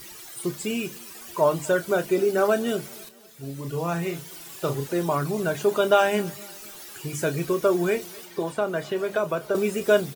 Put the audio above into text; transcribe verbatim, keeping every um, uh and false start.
सुची, कॉन्सर्ट में अकेली न वञ। मूं ॿुधो आहे त हुते माण्हू नशो कंदा आहिनि। थी सघे थो त उहे तोसां नशे में का बदतमीज़ी कनि।